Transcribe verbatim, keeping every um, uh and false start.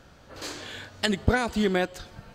En ik praat hier met